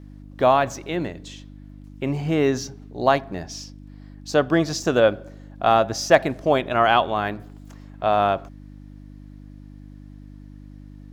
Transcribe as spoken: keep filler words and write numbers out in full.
God's image, in His likeness. So that brings us to the, uh, the second point in our outline. Uh,